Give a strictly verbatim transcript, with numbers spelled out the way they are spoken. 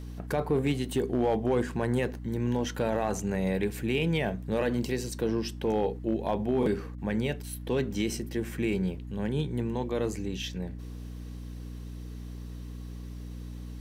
Как вы видите, у обоих монет немножко разные рифления, но ради интереса скажу, что у обоих монет сто десять рифлений, но они немного различны.